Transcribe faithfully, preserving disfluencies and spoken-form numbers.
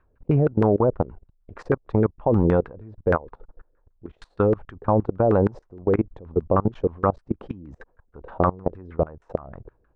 He had no weapon, excepting a poniard at his belt, which served to counterbalance the weight of the bunch of rusty keys that hung at his right side.